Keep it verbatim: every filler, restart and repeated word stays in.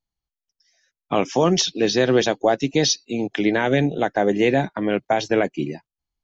Al fons les herbes aquàtiques inclinaven la cabellera amb el pas de la quilla.